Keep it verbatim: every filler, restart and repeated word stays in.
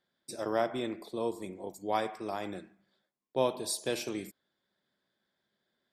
Arabian clothing of white linen, bought especially